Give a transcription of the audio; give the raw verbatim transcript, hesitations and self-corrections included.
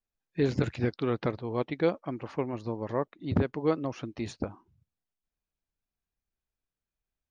És d'arquitectura tardogòtica amb reformes del barroc i d'època noucentista.